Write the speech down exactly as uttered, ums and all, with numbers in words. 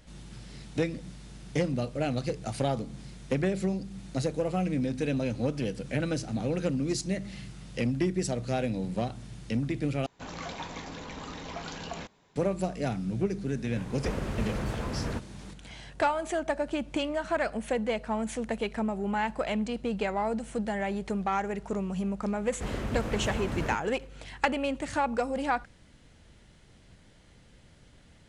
දැන් එහෙම වරන් වගේ අපරාධු එබේ ෆ්ලුන් නැසේ කොරෆාන මේ මෙතරේ මගේ හොද්ද වේත එහෙනම් මම අගුණ කරන නුවිස්නේ M D P ਸਰකාරෙන් ඔව්වා M D P මුසලා පොරවා යා නුගුලි කුරේ දෙවෙන ගොතේ එබේ Council takaki tinga khara unfedde council take kama wumako M D P gewawdu fuddan rayitum barwari kurum muhimmu kama ves Doctor Shahid Vidalwi adi me intikhab gahuri hak